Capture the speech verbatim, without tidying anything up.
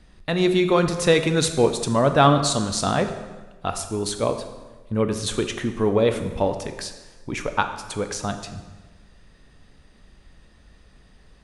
Any of you going to take in the sports tomorrow down at Summerside? Asked Will Scott, in order to switch Cooper away from politics, which were apt to excite him.